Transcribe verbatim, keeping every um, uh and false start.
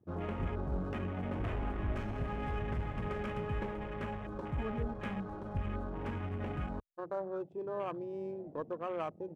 ঘটনাটা হয়েছিল আমি গতকাল রাতে